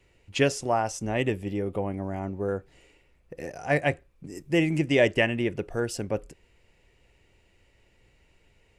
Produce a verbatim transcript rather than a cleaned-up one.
just last night a video going around where I, I they didn't give the identity of the person, but